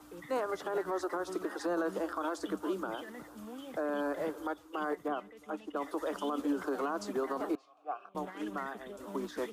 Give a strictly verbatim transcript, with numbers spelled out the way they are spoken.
Nee, waarschijnlijk was het hartstikke gezellig en gewoon hartstikke prima. Uh, en, maar, maar ja, als je dan toch echt een langdurige relatie wil, dan is ja, gewoon prima en een goede seks.